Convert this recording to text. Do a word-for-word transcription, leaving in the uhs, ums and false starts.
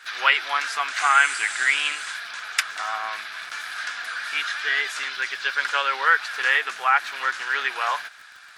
white ones sometimes, or green. Um, each day it seems like a different color works. Today the black's been working really well.